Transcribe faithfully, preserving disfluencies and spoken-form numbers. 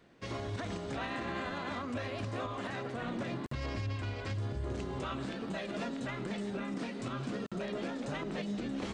Mama's little baby loves lamb, lamb, lamb, mama's little baby loves lamb,